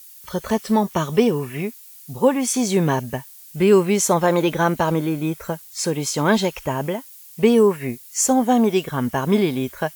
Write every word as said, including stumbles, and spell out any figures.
Traitement par Beovu, brolucizumab. Beovu cent vingt milligrammes par millilitre, solution injectable. Beovu cent vingt milligrammes par millilitre,